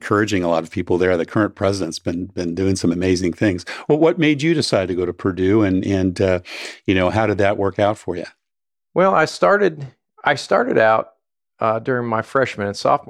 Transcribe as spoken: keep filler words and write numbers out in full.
encouraging a lot of people there. The current president's been been doing some amazing things. Well, what made you decide to go to Purdue, and and uh, you know, how did that work out for you? Well, I started I started out uh, during my freshman and sophomore